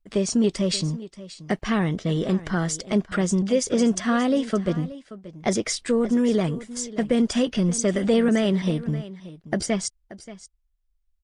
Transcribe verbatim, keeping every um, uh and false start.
this mutation, apparently in past and present, this is entirely forbidden, as extraordinary lengths have been taken so that they remain hidden. Obsessed.